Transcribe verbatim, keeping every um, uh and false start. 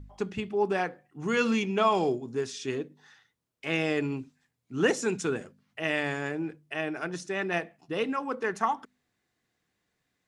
to people that really know this shit and listen to them and and understand that they know what they're talking